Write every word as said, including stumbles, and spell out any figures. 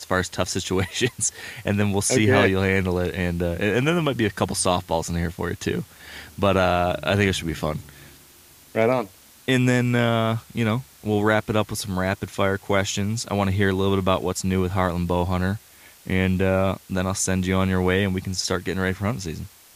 as far as tough situations, and then we'll see okay. how you'll handle it. And uh, and then there might be a couple softballs in here for you too. But uh, I think it should be fun. Right on. And then uh, you know, we'll wrap it up with some rapid fire questions. I want to hear a little bit about what's new with Heartland Bowhunter, and uh, then I'll send you on your way, and we can start getting ready for hunting season.